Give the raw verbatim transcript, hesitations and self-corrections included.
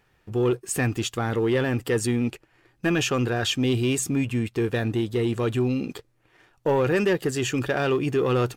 Ból Szent Istvánról jelentkezünk, Nemes András méhész műgyűjtő vendégei vagyunk. A rendelkezésünkre álló idő alatt